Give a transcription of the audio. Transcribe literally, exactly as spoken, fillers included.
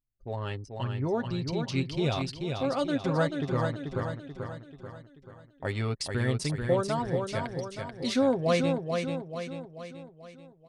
lines on your D T G kiosk or other direct-to-garment. Are you experiencing poor knowledge? Is your whiting